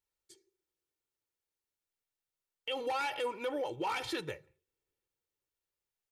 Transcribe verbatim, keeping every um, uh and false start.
And why? And number one, why should they?